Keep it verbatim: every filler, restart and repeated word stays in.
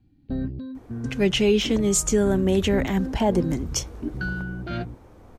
Graduation is still a major impediment.